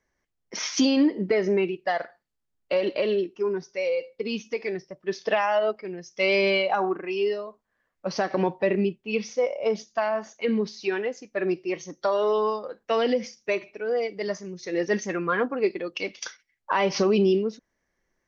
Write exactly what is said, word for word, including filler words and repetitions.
sin desmeritar el, el que uno esté triste, que uno esté frustrado, que uno esté aburrido. O sea, como permitirse estas emociones y permitirse todo, todo el espectro de, de las emociones del ser humano, porque creo que a eso vinimos.